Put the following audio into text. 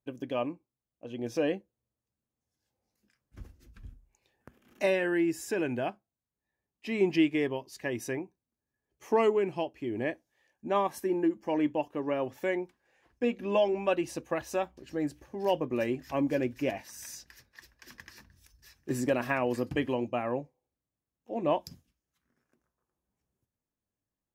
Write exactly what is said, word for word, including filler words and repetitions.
of the gun, as you can see. Aries cylinder, G and G gearbox casing, Pro-Win hop unit, nasty Newt-Prolly Bocker rail thing, big long muddy suppressor, which means probably, I'm going to guess, this is going to house a big long barrel, or not.